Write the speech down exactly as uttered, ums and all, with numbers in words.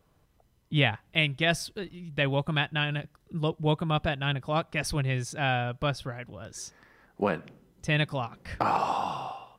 Yeah, and guess they woke him at nine. Woke him up at nine o'clock. Guess when his uh, bus ride was? When? Ten o'clock. Oh,